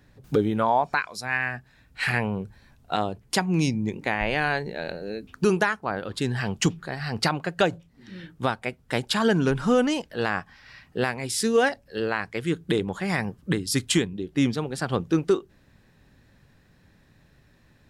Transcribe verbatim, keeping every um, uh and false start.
bởi vì nó tạo ra hàng uh, trăm nghìn những cái uh, tương tác và ở trên hàng chục cái hàng trăm các kênh. Ừ. Và cái cái challenge lớn hơn ấy là là ngày xưa ấy là cái việc để một khách hàng để dịch chuyển để tìm ra một cái sản phẩm tương tự